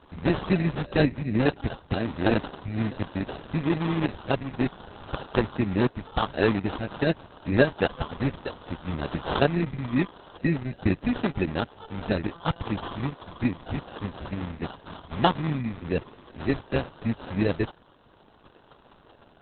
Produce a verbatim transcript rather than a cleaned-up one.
desfelicidade até Tercilhante pareil de chacun, il a perdu ce qui n'avait jamais oublié, et c'était tout simplement, vous allez apprécier des disciplines. Marie, j'espère que tu es avec